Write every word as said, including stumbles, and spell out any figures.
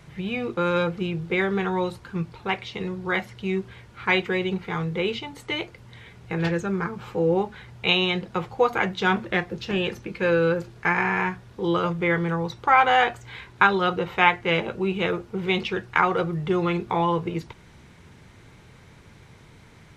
view of the Bare Minerals Complexion Rescue Hydrating Foundation Stick, and that is a mouthful. And of course I jumped at the chance because I love Bare Minerals products. I love the fact that we have ventured out of doing all of these